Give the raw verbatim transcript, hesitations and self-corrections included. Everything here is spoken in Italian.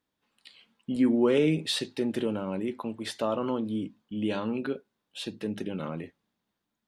Gli Wei settentrionali conquistarono gli Liang settentrionali.